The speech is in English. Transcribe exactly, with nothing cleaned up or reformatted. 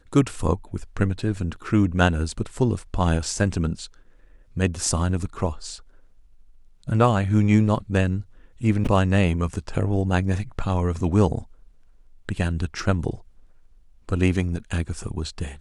good folk with primitive and crude manners but full of pious sentiments, made the sign of the cross. And I, who knew not then, even by name, of the terrible magnetic power of the will, began to tremble, believing that Agatha was dead.